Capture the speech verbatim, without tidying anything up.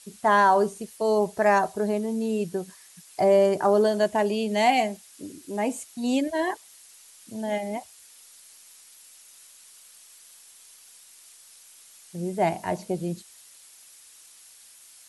e tal, e se for para o Reino Unido, é, a Holanda tá ali, né, na esquina, né? Pois é, acho que a gente